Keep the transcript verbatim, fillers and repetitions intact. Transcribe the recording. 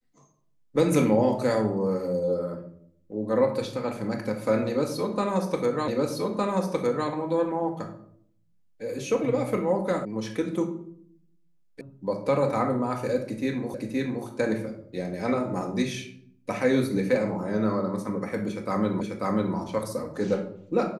بنزل مواقع و... وجربت اشتغل في مكتب فني، بس قلت انا هستقر بس قلت انا هستقر على موضوع المواقع. الشغل بقى في المواقع مشكلته بضطر اتعامل مع فئات كتير مخ... كتير مختلفة. يعني انا ما عنديش تحيز لفئة معينة، ولا مثلا ما بحبش اتعامل مش اتعامل مع شخص او كده، لا.